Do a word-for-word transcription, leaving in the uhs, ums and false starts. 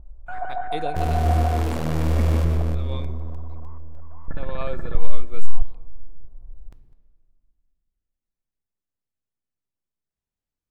ايه ده انت؟ لا مؤاخذة لا مؤاخذة لا مؤاخذة اسأل.